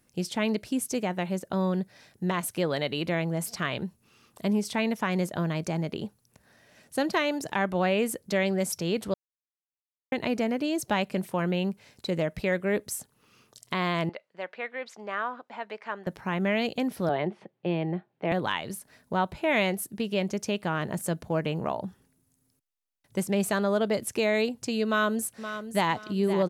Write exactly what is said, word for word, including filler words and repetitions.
He's trying to piece together his own masculinity during this time, and he's trying to find his own identity. Sometimes our boys during this stage will have different identities by conforming to their peer groups, and their peer groups now have become the primary influence in their lives, while parents begin to take on a supporting role. This may sound a little bit scary to you moms, moms that moms, you that will